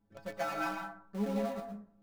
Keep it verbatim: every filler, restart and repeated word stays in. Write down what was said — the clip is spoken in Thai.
ราชการนะรู้